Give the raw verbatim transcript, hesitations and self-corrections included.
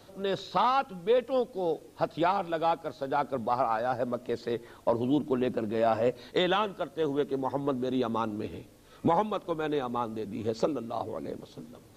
अपने सात बेटों को हथियार लगाकर सजाकर बाहर आया है मक्के से और हुजूर को लेकर गया है, ऐलान करते हुए कि मोहम्मद मेरी अमान में है, मोहम्मद को मैंने अमान दे दी है सल्लल्लाहु अलैहि वसल्लम।